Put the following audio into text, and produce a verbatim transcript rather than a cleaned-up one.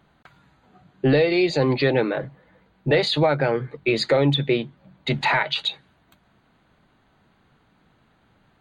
Ladies and gentlemen, this wagon is going to be detached.